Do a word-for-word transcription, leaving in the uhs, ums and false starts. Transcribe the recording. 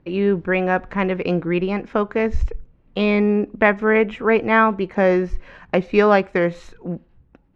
You bring up kind of ingredient focused in beverage right now, because I feel like there's